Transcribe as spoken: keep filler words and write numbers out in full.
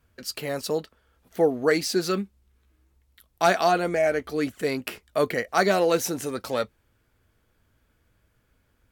gets canceled for racism, I automatically think, okay, I gotta listen to the clip.